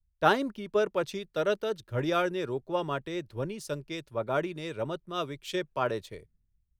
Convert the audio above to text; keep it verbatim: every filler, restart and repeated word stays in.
Timekeeper પછી તરત જ ઘડિયાળને રોકવા માટે ધ્વનિ સંકેત વગાડીને રમતમાં વિક્ષેપ પાડે છે.